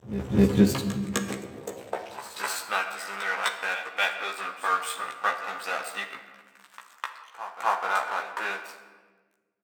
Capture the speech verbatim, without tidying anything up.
It, it just... Just snaps in there like that. The back goes in first and the front comes out so you can pop it out like this.